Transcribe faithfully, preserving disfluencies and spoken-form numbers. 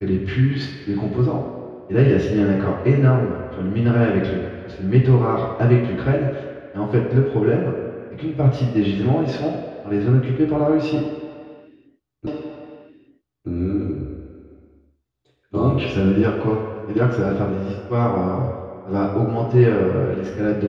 les puces, les composants. Et là, il a signé un accord énorme sur le minerai avec le, ces métaux rares avec l'Ukraine. Et en fait, le problème, c'est qu'une partie des gisements, ils sont dans les zones occupées par la Russie. Mmh. Donc, ça veut dire quoi? Ça veut dire que ça va faire des histoires, euh, ça va augmenter euh, l'escalade de